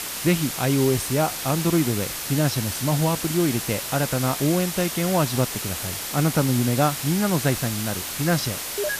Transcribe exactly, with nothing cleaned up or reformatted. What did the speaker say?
ぜひ iOS や Android でフィナンシェのスマホアプリを入れて新たな応援体験を味わってください。あなたの夢がみんなの財産になるフィナンシェ。